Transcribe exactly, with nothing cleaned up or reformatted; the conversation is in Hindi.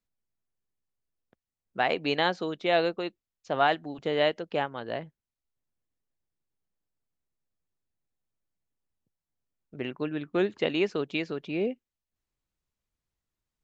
भाई बिना सोचे अगर कोई सवाल पूछा जाए तो क्या मजा है। बिल्कुल बिल्कुल, चलिए सोचिए सोचिए।